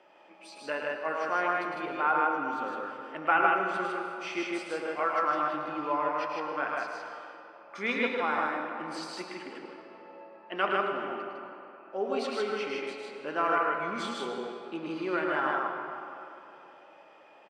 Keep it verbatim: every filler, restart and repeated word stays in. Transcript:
that are trying to be a battle cruiser, and battle cruiser ships that are trying to be large corvettes. Create a plan and stick to it. Another point, always create ships that are useful in here and now.